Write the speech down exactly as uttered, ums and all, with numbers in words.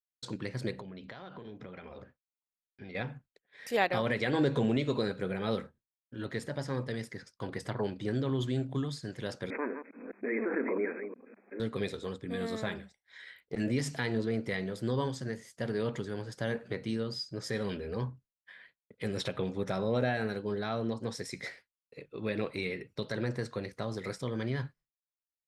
complejas me comunicaba con un programador, ¿ya? Claro. Ahora ya no me comunico con el programador. Lo que está pasando también es que como que está rompiendo los vínculos entre las personas. Y eso es el comienzo. Es el comienzo, son los primeros dos Mm, años. En diez años, veinte años, no vamos a necesitar de otros y vamos a estar metidos no sé dónde, ¿no? En nuestra computadora, en algún lado, no, no sé si, eh, bueno, eh, totalmente desconectados del resto de la humanidad.